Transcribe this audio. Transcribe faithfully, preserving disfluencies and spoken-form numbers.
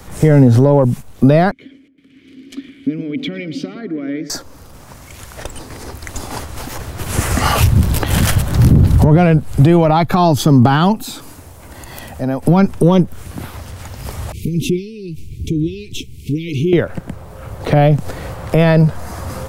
here in his lower neck. Then when we turn him sideways, we're going to do what I call some bounce. And I want, want, want you to watch right here, okay? And